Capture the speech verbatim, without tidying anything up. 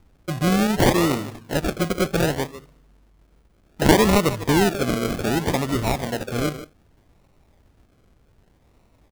being seen as a typical cinema book. But I didn't have a base on the page. Some of you have on that page.